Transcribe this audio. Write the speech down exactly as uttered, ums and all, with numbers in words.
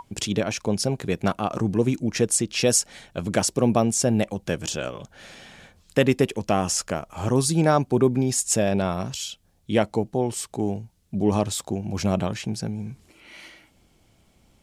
přijde až koncem května a rublový účet si ČEZ v Gazprombance neotevřel. Tedy teď otázka. Hrozí nám podobný scénář jako Polsku, Bulharsku, možná dalším zemím?